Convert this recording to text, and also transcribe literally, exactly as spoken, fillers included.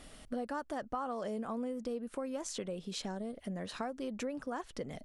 "But I got that bottle in only the day before yesterday," he shouted, "and there's hardly a drink left in it."